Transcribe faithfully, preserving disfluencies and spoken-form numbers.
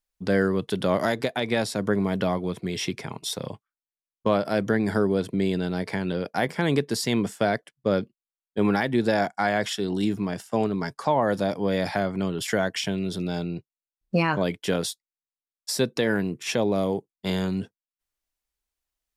there with the dog. I, I guess I bring my dog with me. She counts, so. But I bring her with me, and then I kind of I kind of get the same effect. But and when I do that, I actually leave my phone in my car. That way I have no distractions, and then yeah, like just sit there and chill out. And